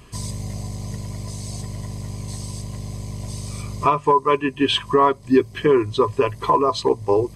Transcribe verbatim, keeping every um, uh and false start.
I've already described the appearance of that colossal bolt